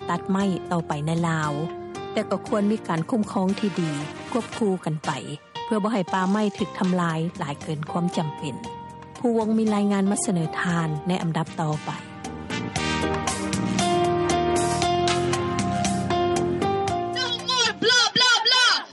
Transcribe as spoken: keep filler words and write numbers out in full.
ตัดไม้เอาไปในลาวแต่ก็ควรมีการคุ้มครองที่ดีควบคู่กันไปเพื่อบ่ให้ป่าไม้ถูกทำลายหลายเกินความจำเป็นผู้วงมีรายงานมาเสนอทานในอันดับต่อไป